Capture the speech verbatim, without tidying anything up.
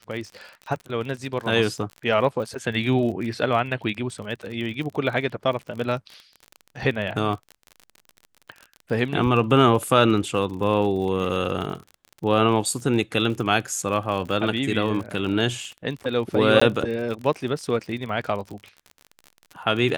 كويس، حتى لو الناس دي بره ايوه مصر صح بيعرفوا اساسا يجيبوا يسالوا عنك ويجيبوا سمعتك، يجيبوا كل حاجه انت بتعرف تعملها هنا يعني. اه يا فاهمني؟ عم ربنا يوفقنا ان شاء الله و... وانا مبسوط اني اتكلمت معاك الصراحة، بقالنا كتير اوي ما حبيبي اتكلمناش. انت لو في اي وقت وابقى اخبط لي بس وهتلاقيني معاك على طول. حبيبي